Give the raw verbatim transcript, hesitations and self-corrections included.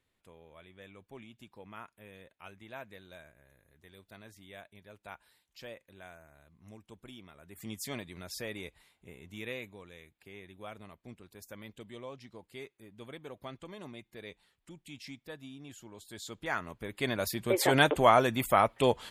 a livello politico, ma eh, al di là del, dell'eutanasia in realtà c'è la, molto prima la definizione di una serie eh, di regole che riguardano appunto il testamento biologico che eh, dovrebbero quantomeno mettere tutti i cittadini sullo stesso piano, perché nella situazione esatto. attuale di fatto